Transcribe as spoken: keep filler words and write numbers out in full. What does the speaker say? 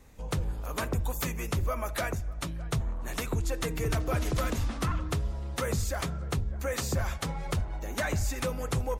Abantu kufibi niva makadi nali kuchetekera badi badi pressure pressure yaisilo mutu mo